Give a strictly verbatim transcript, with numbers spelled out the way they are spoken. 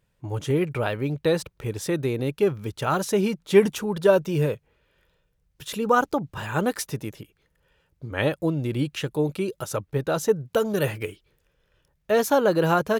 मुझे driving test फिर से देने के विचार से ही चिढ़ छूट जाती है। पिछली बार तो भयानक स्थिति थी। मैं उन निरीक्षकों की असभ्यता से दंग रह गई। ऐसा लग रहा था